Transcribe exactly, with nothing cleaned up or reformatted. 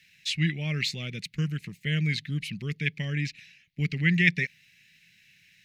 Sweet water slide that's perfect for families, groups, and birthday parties. But with the Wingate, they